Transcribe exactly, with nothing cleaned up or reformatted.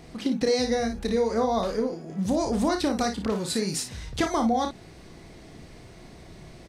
que entrega, entendeu? Eu, eu vou, vou adiantar aqui pra vocês que é uma moto